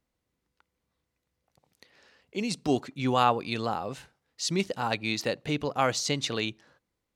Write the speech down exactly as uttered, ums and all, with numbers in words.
In his book, You Are What You Love, Smith argues that people are essentially